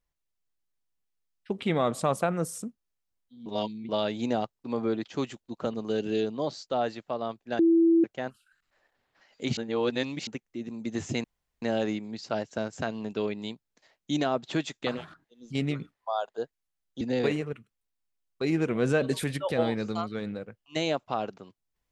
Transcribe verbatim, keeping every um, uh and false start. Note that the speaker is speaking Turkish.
Çok iyiyim abi, sağ ol. Sen nasılsın? Valla yine aklıma böyle çocukluk anıları, nostalji falan filan derken işte oynanmıştık dedim bir de seni arayayım müsaitsen senle de oynayayım. Yine abi çocukken Ah, oynadığımız bir oyun yeni vardı. Yine evet. bayılırım. Bayılırım. Özellikle Yanımızda çocukken olsa oynadığımız oyunları. ne yapardın?